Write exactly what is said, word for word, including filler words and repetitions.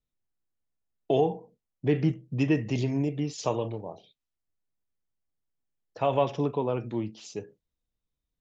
O ve bir, bir de dilimli bir salamı var. Kahvaltılık olarak bu ikisi.